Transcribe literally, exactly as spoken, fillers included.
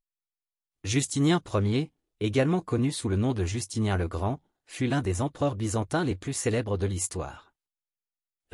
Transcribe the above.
Justinien Premier, également connu sous le nom de Justinien le Grand, fut l'un des empereurs byzantins les plus célèbres de l'histoire.